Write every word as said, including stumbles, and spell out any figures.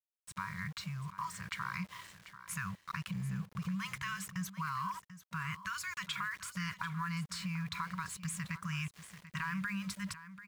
Inspire to also try. So I can we can link those as well. But those are the charts that I wanted to talk about specifically that I'm bringing to the